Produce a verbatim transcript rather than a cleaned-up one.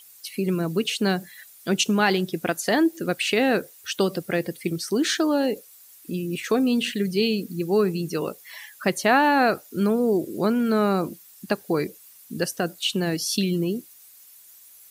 фильмы обычно очень маленький процент вообще что-то про этот фильм слышала, и еще меньше людей его видела. Хотя, ну, он такой достаточно сильный,